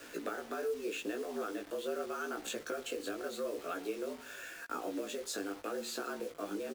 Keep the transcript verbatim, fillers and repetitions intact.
Barbaru již nemohla nepozorována překročit zamrzlou hladinu a obořit se na palisády ohněm